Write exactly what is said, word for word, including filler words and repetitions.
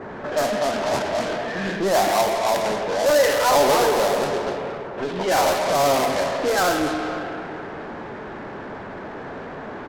Yeah, I'll, I'll take that. Wait, I'll, oh, I'll, I'll, yeah, um, yeah,